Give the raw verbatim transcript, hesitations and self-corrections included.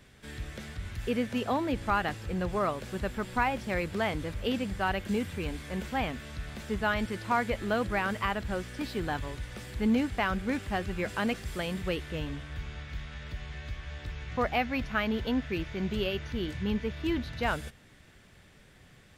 It is the only product in the world with a proprietary blend of eight exotic nutrients and plants, designed to target low brown adipose tissue levels, the newfound root cause of your unexplained weight gain. For every tiny increase in B A T means a huge jump